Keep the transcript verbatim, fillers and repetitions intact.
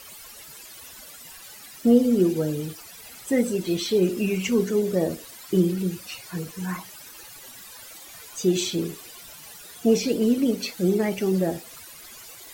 你以为自己只是宇宙中的一粒尘埃，其实你是一粒尘埃中的